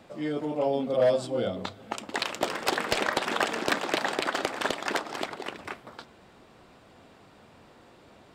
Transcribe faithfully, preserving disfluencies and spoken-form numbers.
i ruralnog razvoja.